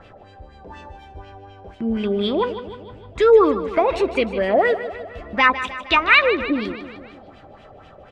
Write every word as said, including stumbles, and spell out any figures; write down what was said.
Name two vegetables that can be.